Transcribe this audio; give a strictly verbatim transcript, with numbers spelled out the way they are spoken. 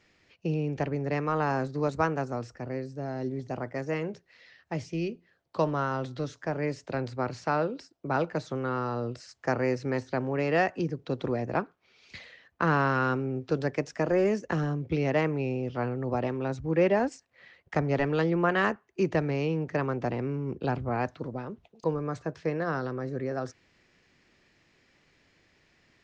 I intervindrem a les dues bandes dels carrers de Lluís de Requesens, així com als dos carrers transversals, val? Que són els carrers Mestre Morera i Doctor Truedra. En tots aquests carrers ampliarem i renovarem les voreres, canviarem l'enllumenat i també incrementarem l'arbrat urbà, com hem estat fent a la majoria dels